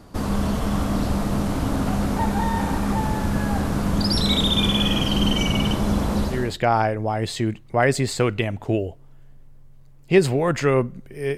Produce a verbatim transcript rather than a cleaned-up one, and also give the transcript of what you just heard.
Serious guy, and why is he, why is he so damn cool? His wardrobe, it,